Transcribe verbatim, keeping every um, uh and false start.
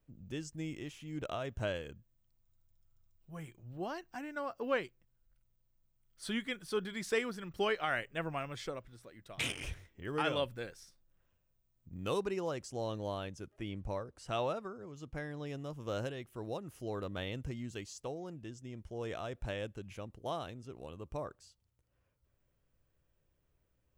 Disney issued iPad. Wait, what? I didn't know. Wait. So you can. So did he say he was an employee? All right, never mind. I'm gonna shut up and just let you talk. Here we I go. I love this. Nobody likes long lines at theme parks. However, it was apparently enough of a headache for one Florida man to use a stolen Disney employee iPad to jump lines at one of the parks.